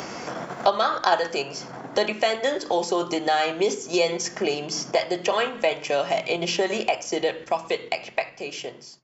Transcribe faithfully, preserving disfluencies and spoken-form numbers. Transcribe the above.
Among other things, the defendants also deny Miz Yen's claims that the joint venture had initially exceeded profit expectations.